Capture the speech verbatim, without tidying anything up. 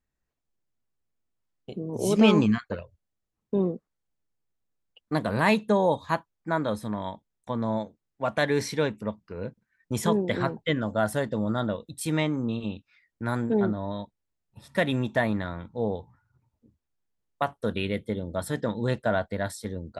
え、うん地面横断、になんだろうん。う。なんかライトをは、なんだろう、その、この渡る白いブロックに沿って張うん、うん、ってんのか、それともなんだろう、一面に、なん、あうん。の、光みたいなんをパットで入れてるんか、それとも上から照らしてるんか。